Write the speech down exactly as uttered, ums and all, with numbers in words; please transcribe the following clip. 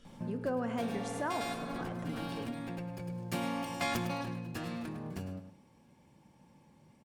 You go ahead yourself, replied the monkey.